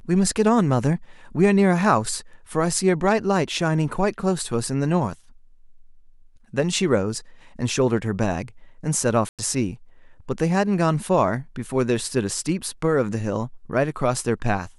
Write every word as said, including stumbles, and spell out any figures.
"We must get on, mother. We are near a house, for I see a bright light shining quite close to us in the north." Then she rose and shouldered her bag and set off to see, but they hadn't gone far before there stood a steep spur of the hill right across their path.